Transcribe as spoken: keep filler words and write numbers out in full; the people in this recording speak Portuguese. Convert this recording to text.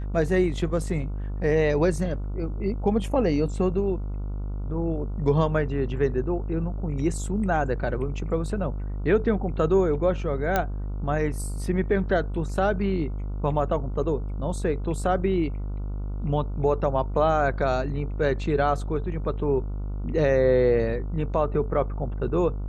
Mas aí, tipo assim, é, o exemplo, eu, e como eu te falei, eu sou do, do, do ramo aí de, de vendedor, eu não conheço nada, cara. Vou mentir pra você não. Eu tenho um computador, eu gosto de jogar, mas se me perguntar, tu sabe formatar o computador? Não sei. Tu sabe mon- botar uma placa, limpa, é, tirar as coisas, tudo pra tu é, limpar o teu próprio computador?